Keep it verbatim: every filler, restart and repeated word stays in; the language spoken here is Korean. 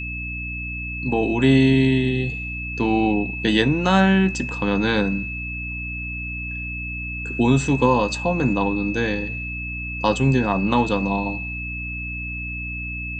뭐 우리도 옛날 집 가면은 그 온수가 처음엔 나오는데 나중 되면 안 나오잖아.